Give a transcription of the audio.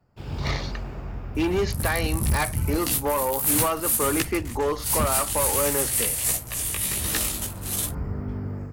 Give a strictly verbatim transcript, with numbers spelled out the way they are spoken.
In his time at Hillsborough, he was a prolific goalscorer for Wednesday.